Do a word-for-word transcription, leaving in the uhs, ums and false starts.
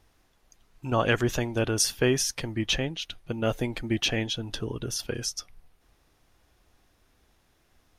Not everything that is faced can be changed, but nothing can be changed until it is faced.